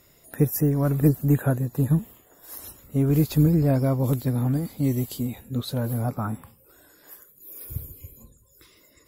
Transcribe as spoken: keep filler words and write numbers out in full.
फिर से एक बार वृक्ष दिखा देती हूँ। ये वृक्ष मिल जाएगा बहुत जगह में। ये देखिए दूसरा जगह लाए,